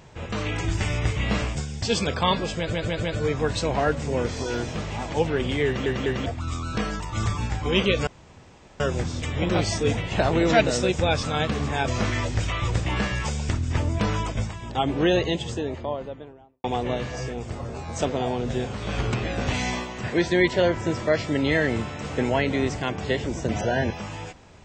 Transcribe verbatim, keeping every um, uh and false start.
It's just an accomplishment that we've worked so hard for for over a year. year, year, year. We get nervous. We lose sleep. Yeah, we, we tried nervous. to sleep last night and have. I'm really interested in cars. I've been around all my life, so it's something I want to do. We just knew each other since freshman year and been wanting to do these competitions since then.